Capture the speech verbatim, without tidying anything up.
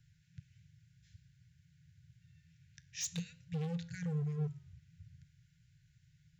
Что пьют коровы?